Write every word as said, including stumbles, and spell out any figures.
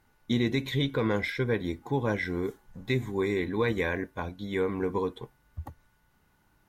Il est décrit comme un chevalier courageux, dévoué et loyal par Guillaume le Breton.